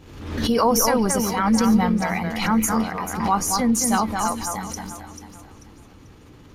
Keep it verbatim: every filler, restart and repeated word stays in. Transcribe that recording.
He also was a founding member and counselor at the Boston Self-Help Center.